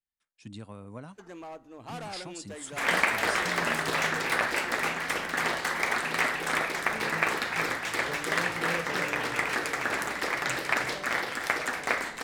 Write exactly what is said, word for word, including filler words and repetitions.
Je veux dire, euh, voilà. La chance, c'est une source.